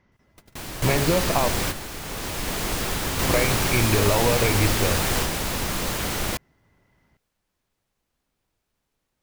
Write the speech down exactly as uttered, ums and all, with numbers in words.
Measures of strength in the lower register.